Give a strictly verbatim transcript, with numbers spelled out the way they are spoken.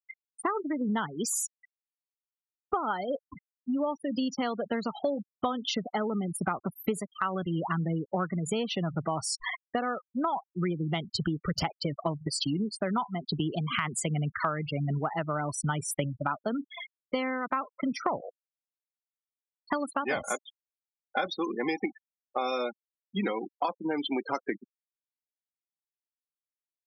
sounds really nice, but you also detail that there's a whole bunch of elements about the physicality and the organisation of the bus that are not really meant to be protective of the students. They're not meant to be enhancing and encouraging and whatever else nice things about them. They're about control. Tell us about yeah, this. Yeah, absolutely. I mean, I think, uh, you know, oftentimes when we talk to